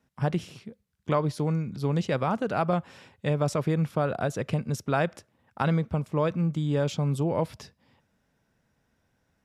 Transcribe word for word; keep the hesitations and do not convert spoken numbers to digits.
hatte ich, glaube ich, so, so nicht erwartet, aber äh, was auf jeden Fall als Erkenntnis bleibt, Annemiek van Vleuten, die ja schon so oft